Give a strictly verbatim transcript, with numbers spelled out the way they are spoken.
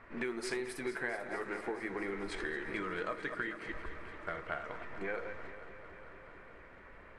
Doing the same stupid crap. There would have been four people and he would have been screwed. He would have been up the creek, found a paddle. Yep.